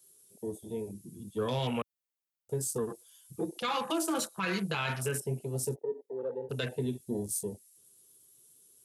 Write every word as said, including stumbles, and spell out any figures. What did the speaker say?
Curso de idioma, professor. O que, quais são as qualidades assim que você procura dentro daquele curso?